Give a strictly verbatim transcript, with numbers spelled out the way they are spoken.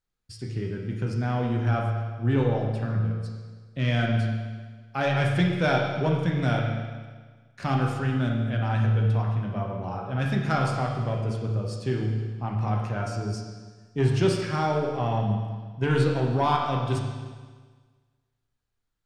sophisticated because now you have real alternatives. And I, I think that one thing that Connor Freeman and I have been talking about a lot, and I think Kyle's talked about this with us too on podcasts, is, is just how um, there's a lot of just